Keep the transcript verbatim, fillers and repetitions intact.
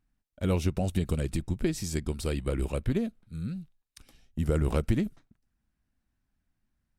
Alors je pense bien qu'on a été coupé. Si c'est comme ça, il va le rappeler. Hmm. Il va le rappeler.